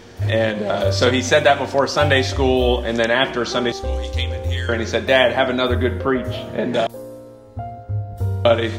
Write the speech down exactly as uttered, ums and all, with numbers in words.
And uh, so he said that before Sunday school, and then after Sunday school he came in here and he said, "Dad, have another good preach." And uh, buddy.